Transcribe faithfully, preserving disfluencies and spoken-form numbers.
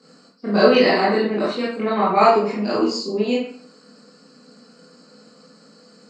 باحب أوي الألعاب اللي بنبقى فيها كلنا مع بعض وباحب أوي السويد.